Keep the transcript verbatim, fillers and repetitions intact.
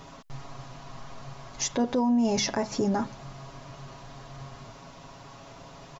что ты умеешь афина